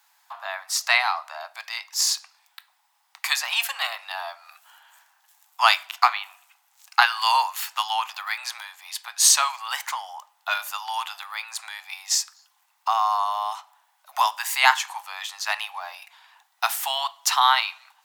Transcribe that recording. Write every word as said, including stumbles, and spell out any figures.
up there and stay out there, but it's because even in um, like I mean, I love the Lord of the Rings movies, but so little of the Lord of the Rings movies are, well, the theatrical versions anyway, afford time